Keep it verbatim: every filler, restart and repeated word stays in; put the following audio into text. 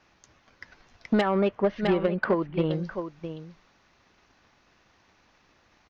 Melnick was given code name.